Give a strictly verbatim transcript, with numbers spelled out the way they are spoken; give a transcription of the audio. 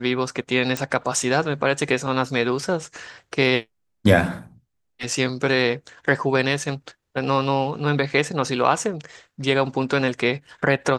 vivos que tienen esa capacidad. Me parece que son las medusas que Ya. que siempre rejuvenecen, no, no, no envejecen, o si lo hacen, llega un punto en el que